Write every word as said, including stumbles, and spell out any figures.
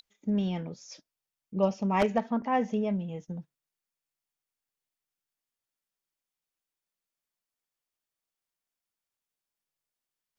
Menos. Gosto mais da fantasia mesmo.